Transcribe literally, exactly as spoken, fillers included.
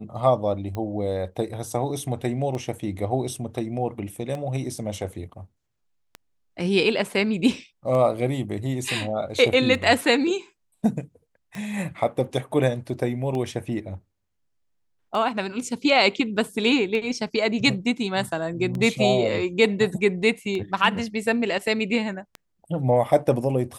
هذا اللي هو تي... هسه هو اسمه تيمور وشفيقة، هو اسمه تيمور بالفيلم وهي اسمها شفيقة. هي ايه الاسامي دي؟ اه غريبة، هي اسمها ايه قلة شفيقة. اسامي. حتى بتحكوا لها انتو تيمور وشفيقة. اه احنا بنقول شفيقة اكيد، بس ليه ليه شفيقة دي جدتي مثلا، مش جدتي، عارف. جدة جدتي، محدش بيسمي الاسامي دي هنا. ما هو حتى بضلوا